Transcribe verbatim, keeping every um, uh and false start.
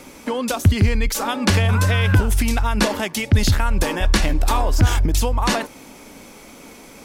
Dass dir hier nix anbrennt, ey. Ruf ihn an, doch er geht nicht ran, denn er pennt aus. Mit so'm Arbeit